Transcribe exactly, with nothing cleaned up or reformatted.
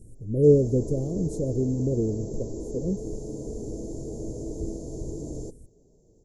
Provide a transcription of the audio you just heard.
The mayor of the town sat in the middle of the platform.